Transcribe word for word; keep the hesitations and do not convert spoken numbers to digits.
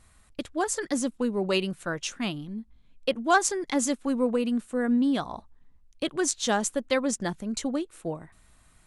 It wasn't as if we were waiting for a train. It wasn't as if we were waiting for a meal. It was just that there was nothing to wait for.